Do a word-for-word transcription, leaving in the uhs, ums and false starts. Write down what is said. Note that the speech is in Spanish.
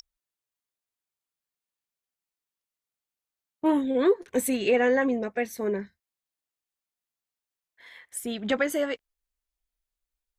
Ujú, sí, eran la misma persona. Sí, yo pensé,